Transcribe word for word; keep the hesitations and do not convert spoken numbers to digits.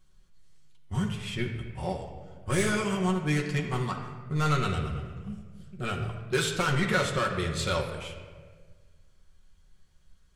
Why aren't you shooting the ball? Well, I want to be a team. I'm like, no, no, no, no, no, no, no, no, no. This time you got to start being selfish.